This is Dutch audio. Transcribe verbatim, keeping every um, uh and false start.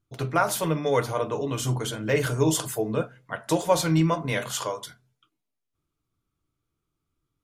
Op de plaats van de moord hadden de onderzoekers een lege huls gevonden, maar toch was er niemand neergeschoten.